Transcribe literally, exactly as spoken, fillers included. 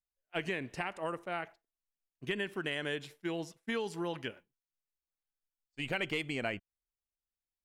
again, tapped artifact, getting it for damage feels feels real good. So you kind of gave me an idea.